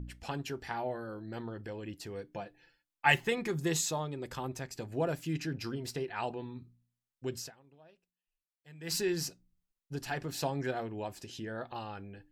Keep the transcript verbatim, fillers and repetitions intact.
punch or power or memorability to it, but I think of this song in the context of what a future Dream State album would sound like. And this is the type of song that I would love to hear on